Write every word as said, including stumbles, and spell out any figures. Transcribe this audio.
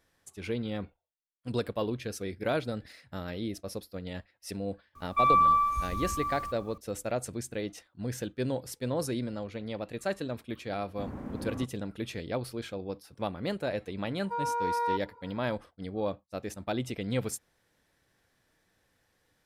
достижения благополучия своих граждан а, и способствования всему а, подобному. А если как-то вот стараться выстроить мысль Пино, Спинозы именно уже не в отрицательном ключе, а в утвердительном ключе, я услышал вот два момента. Это имманентность, то есть, я как понимаю, у него, соответственно, политика не выстраивается